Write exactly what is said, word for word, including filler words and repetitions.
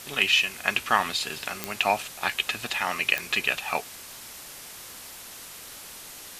elation and promises and went off back to the town again to get help.